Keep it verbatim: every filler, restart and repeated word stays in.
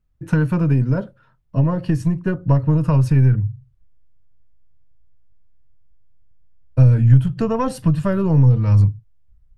tarafa da değiller. Ama kesinlikle bakmanı tavsiye ederim. Ee, YouTube'da da var, Spotify'da da olmaları lazım.